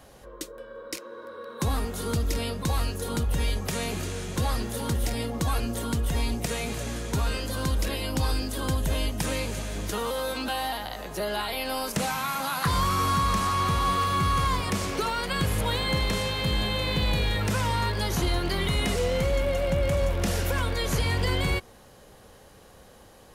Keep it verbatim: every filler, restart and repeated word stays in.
One, two, three, one, two, three, drink. One, two, three, one, two, three, drink. One, two, three, one, two, three, drink. Turn back till I lose God. I'm gonna swim from the chandelier, from the chandelier.